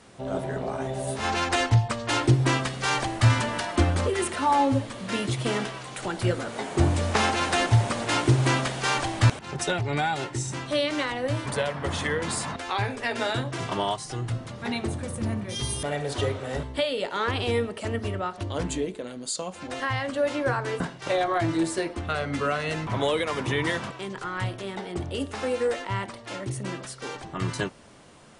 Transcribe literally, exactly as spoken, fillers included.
of your life. It is called Beach Camp twenty eleven. What's up? I'm Alex. Hey, I'm Natalie. I'm Adam Brashears. I'm Emma. I'm Austin. My name is Kristen Hendricks. My name is Jake May. Hey, I am McKenna Biederbach. I'm Jake, and I'm a sophomore. Hi, I'm Georgie Roberts. Hey, I'm Ryan Dusick. Hi, I'm Brian. I'm Logan. I'm a junior. And I am an eighth grader at Erickson Middle School. I'm tenth.